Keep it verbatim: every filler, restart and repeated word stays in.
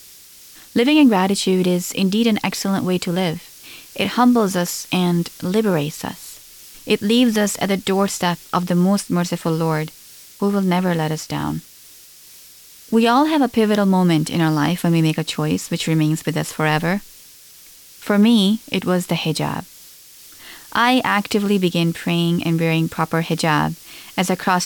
Living in gratitude is indeed an excellent way to live. It humbles us and liberates us. It leaves us at the doorstep of the most merciful Lord, who will never let us down. We all have a pivotal moment in our life when we make a choice which remains with us forever. For me, it was the hijab. I actively began praying and wearing proper hijab as I crossed